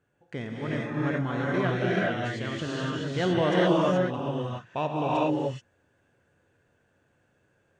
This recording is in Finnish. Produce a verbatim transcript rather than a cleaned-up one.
Okei, moni varmaan jo tietää. Se on se kello kello. Pablo.